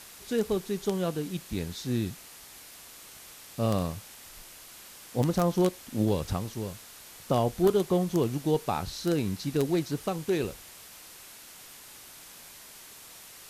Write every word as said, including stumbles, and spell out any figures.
最后最重要的一点是，呃，我们常说，我常说，导播的工作如果把摄影机的位置放对了，